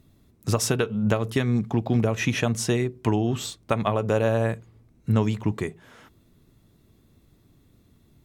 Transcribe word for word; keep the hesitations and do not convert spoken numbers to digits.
zase dal těm klukům další šanci, plus tam ale bere nový kluky.